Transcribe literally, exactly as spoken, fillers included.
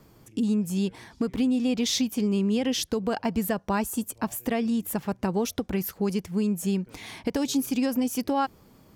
Индии. Мы приняли решительные меры, чтобы обезопасить австралийцев от того, что происходит в Индии. Это очень серьезная ситуация.